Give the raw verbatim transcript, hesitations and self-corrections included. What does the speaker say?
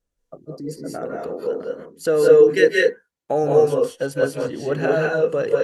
a decent amount of gold with them. So, so you'll get almost as much as you would have, but